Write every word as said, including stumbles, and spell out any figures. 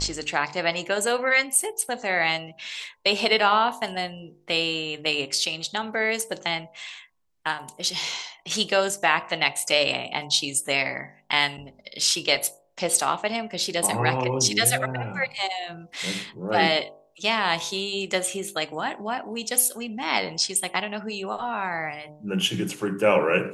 she's attractive, and he goes over and sits with her, and they hit it off, and then they they exchange numbers, but then um, he goes back the next day and she's there, and she gets pissed off at him because she doesn't reckon Oh she doesn't yeah, remember him. that's right. But yeah, he does. He's like, what? What? We just we met, and she's like, I don't know who you are, and And then she gets freaked out, right?